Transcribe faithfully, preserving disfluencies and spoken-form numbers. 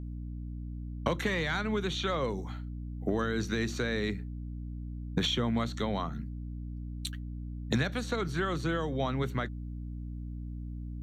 Okay, on with the show. Or as they say, the show must go on. In episode zero zero one with my